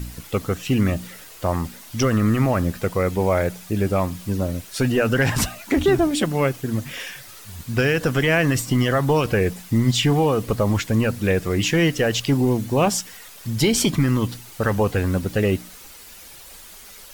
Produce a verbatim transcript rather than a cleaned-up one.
Только в фильме там Джонни Мнемоник такое бывает. Или там, не знаю, Судья Дредд. Какие там еще бывают фильмы? Да это в реальности не работает. Ничего, потому что нет для этого. Еще эти очки Google Glass десять минут работали на батарейке.